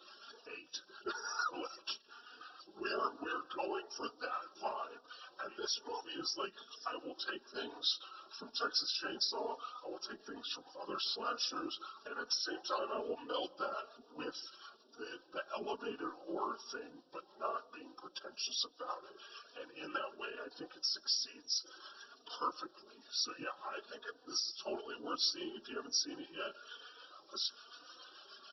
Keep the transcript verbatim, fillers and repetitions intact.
eight. Like, we're, we're going for that vibe. And this movie is like, I will take things from Texas Chainsaw, I will take things from other slashers, and at the same time I will meld that with the, the elevated horror thing, but not being pretentious about it. And in that way, I think it succeeds perfectly. So yeah, I think it, this is totally worth seeing if you haven't seen it yet.